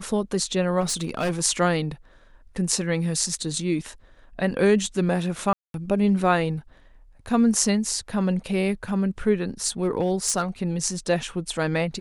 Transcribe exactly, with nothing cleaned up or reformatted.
thought this generosity overstrained, considering her sister's youth, and urged the matter farther, but in vain. Common sense, common care, common prudence were all sunk in Missus Dashwood's romantic